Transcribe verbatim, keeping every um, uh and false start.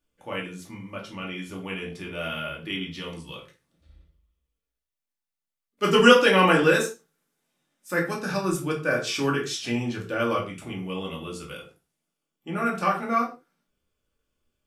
quite as much money as it went into the Davy Jones look. But the real thing on my list, it's like, what the hell is with that short exchange of dialogue between Will and Elizabeth? You know what I'm talking about?